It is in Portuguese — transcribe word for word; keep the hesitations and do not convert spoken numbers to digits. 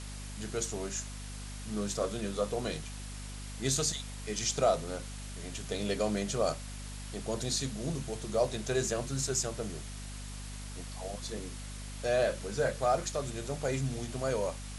de pessoas nos Estados Unidos atualmente. Isso assim, registrado, né? A gente tem legalmente lá. Enquanto em segundo, Portugal tem trezentos e sessenta mil. Então, assim, é, pois é, claro que os Estados Unidos é um país muito maior.